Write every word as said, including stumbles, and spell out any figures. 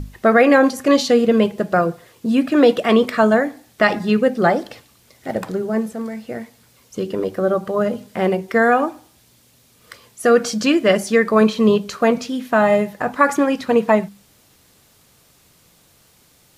But right now I'm just going to show you to make the bow. You can make any color that you would like. I had a blue one somewhere here. So you can make a little boy and a girl. So to do this, you're going to need twenty-five, approximately twenty-five